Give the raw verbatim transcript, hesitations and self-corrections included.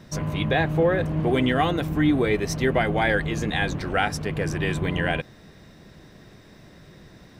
some feedback for it. But when you're on the freeway, the steer by wire isn't as drastic as it is when you're at a